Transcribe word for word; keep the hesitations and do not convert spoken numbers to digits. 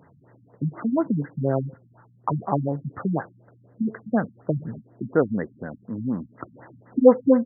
What is the of our product? Makes sense, doesn't it? It does make sense. Mm-hmm. Well, for